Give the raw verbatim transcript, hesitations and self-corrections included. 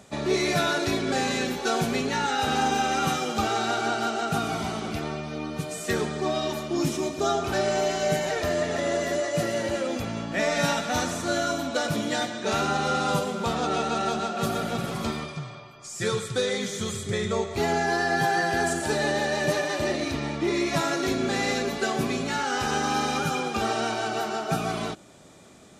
E alimentam minha alma, seu corpo junto ao meu é a razão da minha calma. Seus beijos me enlouquecem e alimentam minha alma.